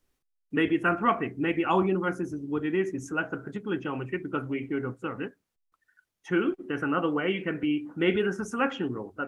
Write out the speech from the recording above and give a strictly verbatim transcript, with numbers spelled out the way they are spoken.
Maybe it's anthropic. Maybe our universe is what it is. We select a particular geometry because we're here to observe it. Two, there's another way you can be, maybe there's a selection rule that